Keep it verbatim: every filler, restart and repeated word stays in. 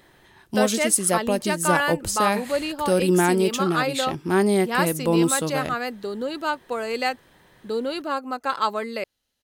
Môžete si zaplatiť za obsah, ktorý má niečo navyše. Má nejaké bonusové. दोनोय भाग पळयल्यात दोनोय भाग म्हाका आवडले